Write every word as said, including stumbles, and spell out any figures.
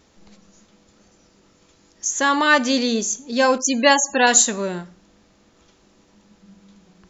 сама делись я у тебя спрашиваю